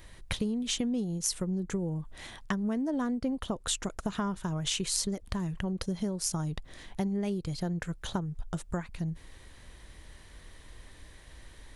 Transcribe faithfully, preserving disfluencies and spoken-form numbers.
clean chemise from the drawer, and when the landing clock struck the half hour she slipped out onto the hillside and laid it under a clump of bracken.